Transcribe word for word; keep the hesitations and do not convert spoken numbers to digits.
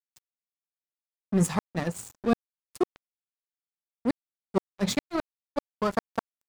Miz Harkness was like she was